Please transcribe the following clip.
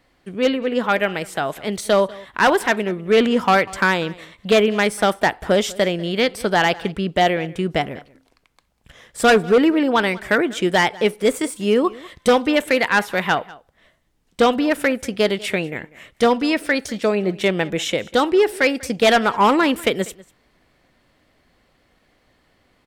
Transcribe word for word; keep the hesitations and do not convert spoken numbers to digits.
really, really hard on myself. And so I was having a really hard time getting myself that push that I needed so that I could be better and do better. So I really, really want to encourage you that if this is you, don't be afraid to ask for help. Don't be afraid to get a trainer. Don't be afraid to join a gym membership. Don't be afraid to get on an online fitness